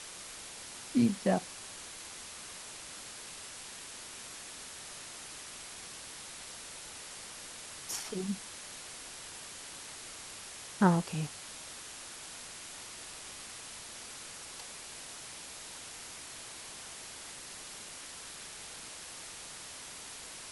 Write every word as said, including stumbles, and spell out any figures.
y ya. Sí. Ah, ok.